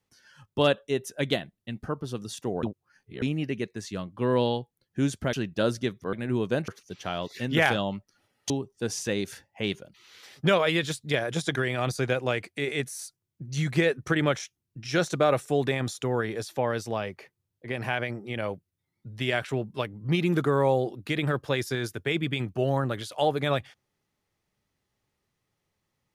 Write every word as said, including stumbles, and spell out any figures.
But it's, again, in purpose of the story, we need to get this young girl who's actually does give birth and who eventually the child in the yeah. film to the safe haven. No, I just, yeah, just agreeing, honestly, that like it's, you get pretty much just about a full damn story as far as like, again, having, you know, the actual, like meeting the girl, getting her places, the baby being born, like just all of it again, like